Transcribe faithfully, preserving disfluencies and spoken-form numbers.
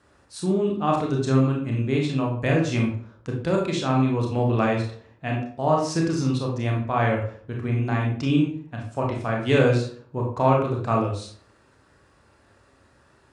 Soon after the German invasion of Belgium, the Turkish army was mobilized, and all citizens of the empire between nineteen and forty-five years were called to the colors.